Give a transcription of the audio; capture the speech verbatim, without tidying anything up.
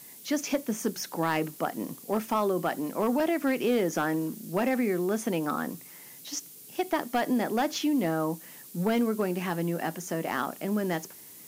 just hit the subscribe button or follow button or whatever it is on whatever you're listening on. Just hit that button that lets you know when we're going to have a new episode out and when that's